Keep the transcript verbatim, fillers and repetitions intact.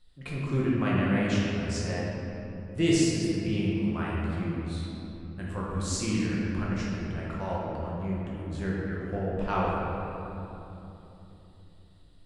I concluded my narration by said, "This is the being whom I accuse, and for procedure and punishment I call upon you to exert your whole power."